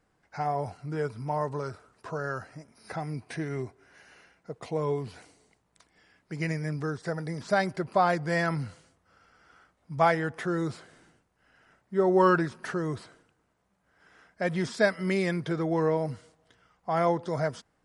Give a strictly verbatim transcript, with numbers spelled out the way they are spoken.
how this marvelous prayer come to a close. Beginning in verse seventeen, sanctify them by your truth. Your word is truth. As you sent me into the world, I also have